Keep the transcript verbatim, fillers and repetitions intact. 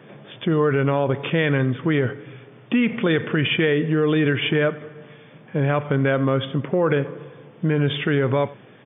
Stewart and all the canons, we are deeply appreciate your leadership in helping that most important ministry of up